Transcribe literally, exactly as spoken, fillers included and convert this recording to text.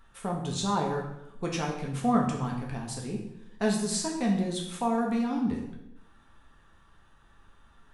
from desire, which I conform to my capacity, as the second is far beyond it.